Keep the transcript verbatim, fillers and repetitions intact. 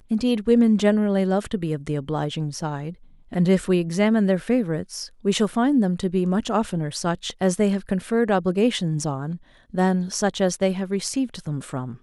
Indeed, women generally love to be of the obliging side, and if we examine their favorites, we shall find them to be much oftener such as they have conferred obligations on than such as they have received them from.